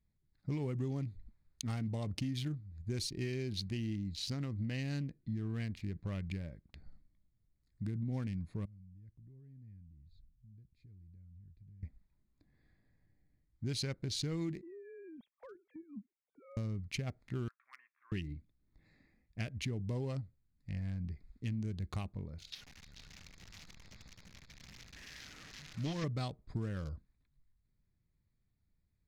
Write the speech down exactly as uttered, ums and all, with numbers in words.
Hello, everyone. I'm Bob Keyser. This is the Son of Man Urantia Project. Good morning from the Ecuadorian Andes. A bit chilly down here today. This episode is of chapter twenty-three at Gilboa and in the Decapolis. More about prayer.